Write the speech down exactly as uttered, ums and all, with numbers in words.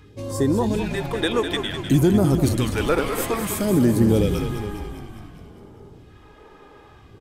cinema hall ನಿಂತ್ಕೊಂಡು ಎಲ್ಲ ಹೋಗ್ತೀನಿ ಇದನ್ನ ಹಾಕಿಸಿದವ್ರೆಲ್ಲರೂ ಫ್ಯಾಮಿಲಿ ಜಿಂಗಲ್ ಅಲ್ಲ